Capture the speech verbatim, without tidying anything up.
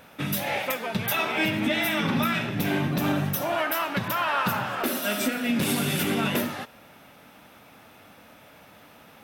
Up and down, right? Born on the car. A turning point in life.